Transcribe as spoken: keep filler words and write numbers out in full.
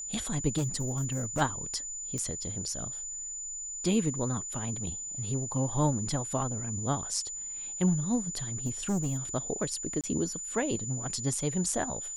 "If I begin to wander about," he said to himself, "David will not find me, and he will go home and tell father I'm lost, and when all the time he threw me off the horse because he was afraid and wanted to save himself."